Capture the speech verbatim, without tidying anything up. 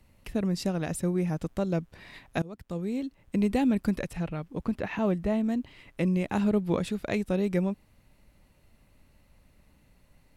أكثر من شغلة أسويها تتطلب وقت طويل إني دائما كنت أتهرب، وكنت أحاول دائما إني أهرب وأشوف أي طريقة ممكن